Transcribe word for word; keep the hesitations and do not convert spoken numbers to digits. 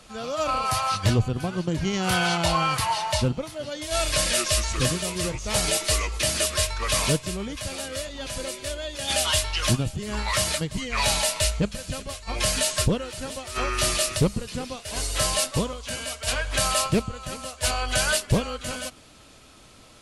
De los hermanos Mejía, del profe Bayer, de la libertad, de Chololita la bella, pero qué bella, Dinastía Mejía, siempre chamba, oh, puro chamba, oh, siempre chamba, oh, puro chamba, siempre chamba, puro chamba.